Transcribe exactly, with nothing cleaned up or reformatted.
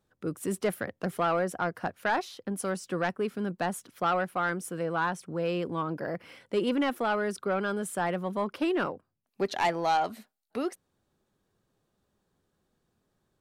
Bouqs is different. Their flowers are cut fresh and sourced directly from the best flower farms, so they last way longer. They even have flowers grown on the side of a volcano, which I love. Bouqs